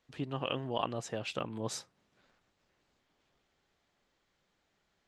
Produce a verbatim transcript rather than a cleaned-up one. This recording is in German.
Kopie noch irgendwo anders herstammen muss.